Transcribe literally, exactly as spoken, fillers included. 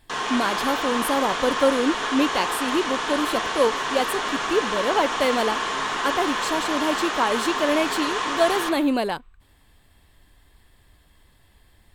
माझ्या फोनचा वापर करून मी टॅक्सीही बुक करू शकतो याचं किती बरं वाटतंय मला. आता रिक्षा शोधायची काळजी करण्याची गरज नाही मला.